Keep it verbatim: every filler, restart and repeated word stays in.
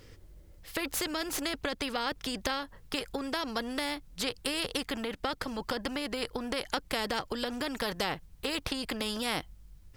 Fitzsimmons ने प्रतिवाद कीता कि उं'दा मन्नना ऐ जे एह् इक निरपक्ख मुकद्दमे दे उं'दे हक्कै दा उल्लंघन करदा ऐ। एह् ठीक नेईं ऐ।